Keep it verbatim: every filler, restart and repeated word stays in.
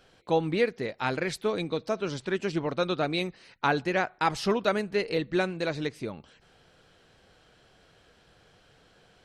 convierte al resto en contactos estrechos y, por tanto, también altera absolutamente el plan de la selección.